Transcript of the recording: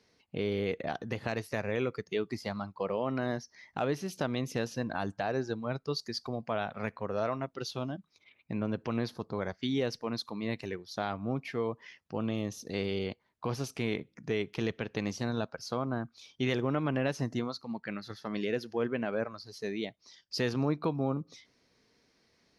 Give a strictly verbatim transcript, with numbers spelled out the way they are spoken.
eh, a- dejar este arreglo que te digo que se llaman coronas. A veces también se hacen altares de muertos, que es como para recordar a una persona, en donde pones fotografías, pones comida que le gustaba mucho, pones eh, cosas que, de- que le pertenecían a la persona, y de alguna manera sentimos como que nuestros familiares vuelven a vernos ese día. O sea, es muy común.